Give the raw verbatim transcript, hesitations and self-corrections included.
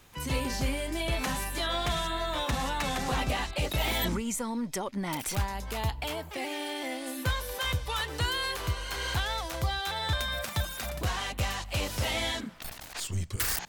Les générations. Waga F M. Rhizome dot net. Waga F M. cent cinq point deux. Oh, oh. Waga F M. Sweeper.